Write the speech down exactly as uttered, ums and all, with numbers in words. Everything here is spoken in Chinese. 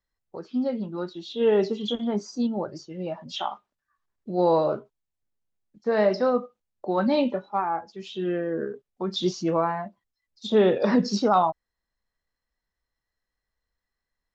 我听着挺多，只是就是真正吸引我的其实也很少。我对，就国内的话，就是我只喜欢，就是只喜欢